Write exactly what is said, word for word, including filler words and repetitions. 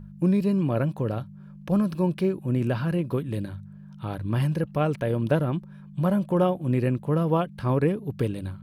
ᱩᱱᱤᱨᱮᱱ ᱢᱟᱨᱟᱝ ᱠᱚᱲᱟ ᱯᱚᱱᱚᱛ ᱜᱚᱢᱠᱮ ᱩᱱᱤ ᱞᱟᱦᱟᱨᱮᱭ ᱜᱚᱡ ᱞᱮᱱᱟ ᱟᱨ ᱢᱚᱦᱮᱱᱫᱨᱚᱯᱟᱞ ᱛᱟᱭᱚᱢ ᱫᱟᱨᱟᱢ ᱢᱟᱨᱟᱝ ᱠᱚᱲᱟ ᱩᱱᱤᱨᱮᱱ ᱠᱚᱲᱟᱣᱟᱜ ᱴᱷᱟᱣ ᱨᱮᱭ ᱩᱯᱮᱞᱮᱱᱟ ᱾